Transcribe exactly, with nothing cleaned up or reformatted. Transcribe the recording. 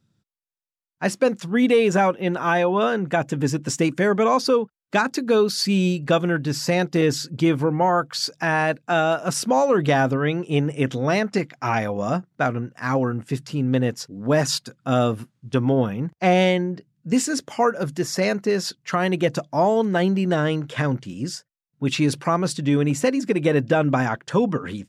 I spent three days out in Iowa and got to visit the state fair, but also got to go see Governor DeSantis give remarks at a, a smaller gathering in Atlantic, Iowa, about an hour and fifteen minutes west of Des Moines. And this is part of DeSantis trying to get to all ninety-nine counties, which he has promised to do. And he said he's going to get it done by October, he